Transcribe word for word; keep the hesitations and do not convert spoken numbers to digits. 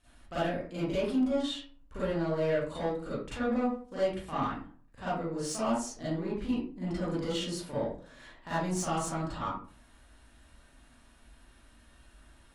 Butter in baking dish, put in a layer of cold cooked turbot, flaked fine. Cover with sauce and repeat until the dish is full, having sauce on top.